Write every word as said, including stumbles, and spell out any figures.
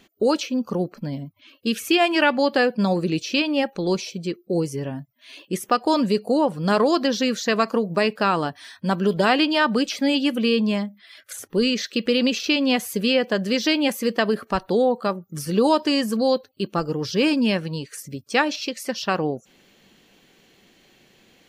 очень крупные, и все они работают на увеличение площади озера. Испокон веков народы, жившие вокруг Байкала, наблюдали необычные явления: вспышки, перемещение света, движение световых потоков, взлеты из вод и погружение в них светящихся шаров.